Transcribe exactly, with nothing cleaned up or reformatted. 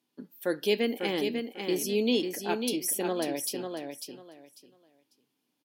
Forgiven N is unique up to similarity.